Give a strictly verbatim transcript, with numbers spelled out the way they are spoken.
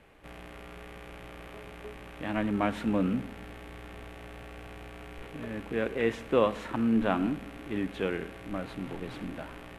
하나님 말씀은 구약 에스더 삼 장 일 절 말씀 보겠습니다.